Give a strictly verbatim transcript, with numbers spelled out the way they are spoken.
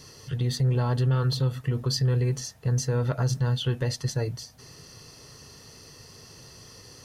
Producing large amounts of glucosinolates can serve as natural pesticides.